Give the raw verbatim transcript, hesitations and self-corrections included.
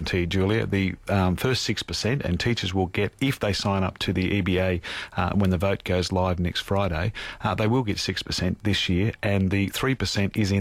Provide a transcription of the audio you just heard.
to you, Julia, the um, first six percent, and teachers will get, if they sign up to the E B A uh, when the vote goes live next Friday, uh, they will get six percent this year, and the three percent is in